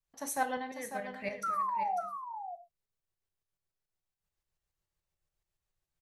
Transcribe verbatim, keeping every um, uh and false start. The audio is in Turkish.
tasarlanabilir böyle kreatif.